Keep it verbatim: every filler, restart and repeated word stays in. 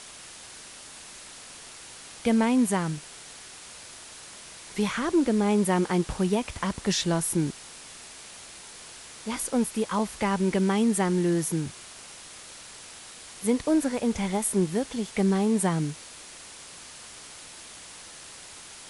Gemeinsam. Wir haben gemeinsam ein Projekt abgeschlossen. Lass uns die Aufgaben gemeinsam lösen. Sind unsere Interessen wirklich gemeinsam?